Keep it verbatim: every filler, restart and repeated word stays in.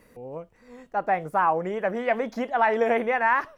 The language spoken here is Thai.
โอ้จะแต่งเสาร์นี้แต่พี่ยังไม่คิดอะไรเลยเนี่ยนะ